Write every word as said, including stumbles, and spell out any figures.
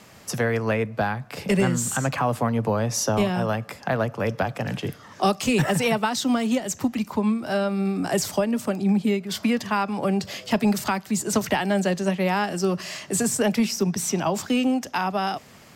It's very laid back. It I'm, is. I'm a California boy, so yeah. I like I like laid back energy. Okay, also er war schon mal hier als Publikum, ähm, als Freunde von ihm hier gespielt haben und ich habe ihn gefragt, wie es ist auf der anderen Seite. Sagt er, ja, also es ist natürlich so ein bisschen aufregend, aber